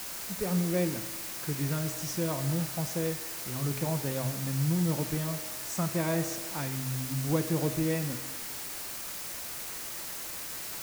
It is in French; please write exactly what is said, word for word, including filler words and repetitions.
super nouvelle que des investisseurs non français, et en l'occurrence d'ailleurs même non européens, s'intéressent à une boîte européenne